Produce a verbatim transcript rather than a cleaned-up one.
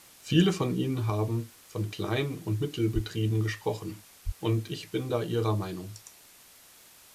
Viele von Ihnen haben von Klein- und Mittelbetrieben gesprochen, und ich bin da Ihrer Meinung.